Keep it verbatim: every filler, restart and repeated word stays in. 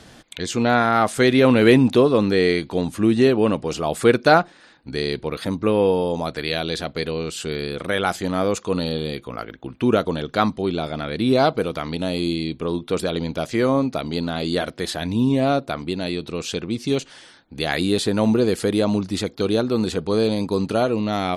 Es una feria, un evento donde confluye, bueno, pues la oferta de, por ejemplo, materiales aperos eh, relacionados con, el, con la agricultura, con el campo y la ganadería, pero también hay productos de alimentación, también hay artesanía, también hay otros servicios. De ahí ese nombre de feria multisectorial, donde se pueden encontrar una